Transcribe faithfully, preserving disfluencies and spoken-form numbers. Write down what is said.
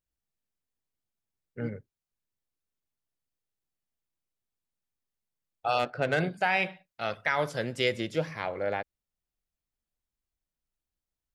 嗯，呃，可能在呃高层阶级就好了啦。